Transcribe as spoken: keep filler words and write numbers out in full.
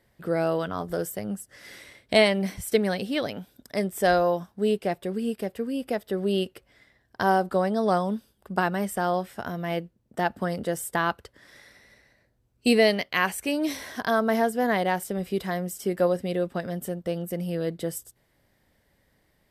grow and all those things and stimulate healing. And so week after week after week after week of going alone by myself, um, I had at that point just stopped even asking um, my husband. I had asked him a few times to go with me to appointments and things, and he would just